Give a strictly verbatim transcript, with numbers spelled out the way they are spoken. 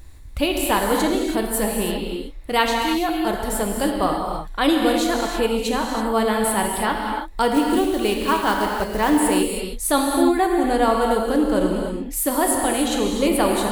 थेट सार्वजनिक खर्च हे राष्ट्रीय अर्थसंकल्प आणि वर्ष अखेरीच्या अहवालांसारख्या अधिकृत लेखा कागदपत्रांचे संपूर्ण पुनरावलोकन करून सहजपणे शोधले जाऊ शकते.